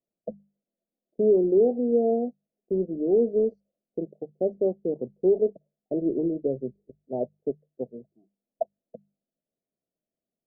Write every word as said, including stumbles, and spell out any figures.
Theologiae Studiosus zum Professor für Rhetorik an die Universität Leipzig berufen.